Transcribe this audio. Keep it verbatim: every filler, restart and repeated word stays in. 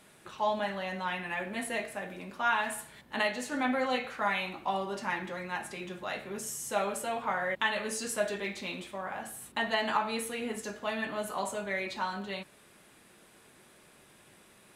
call my landline and I would miss it because I'd be in class. And I just remember like crying all the time during that stage of life. It was so, so hard, and it was just such a big change for us. And then obviously his deployment was also very challenging.